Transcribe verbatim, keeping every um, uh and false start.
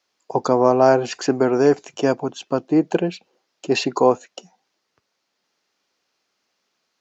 Ο καβαλάρης ξεμπερδεύτηκε από τις πατήτρες και σηκώθηκε.